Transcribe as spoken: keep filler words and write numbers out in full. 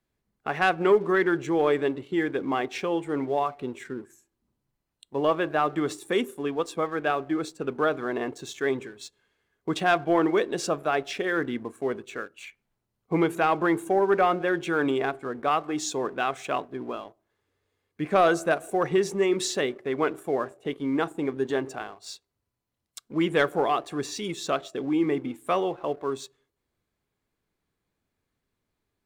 I have no greater joy than to hear that my children walk in truth. Beloved, thou doest faithfully whatsoever thou doest to the brethren and to strangers, which have borne witness of thy charity before the church, whom if thou bring forward on their journey after a godly sort, thou shalt do well. Because that for his name's sake they went forth, taking nothing of the Gentiles. We therefore ought to receive such, that we may be fellow helpers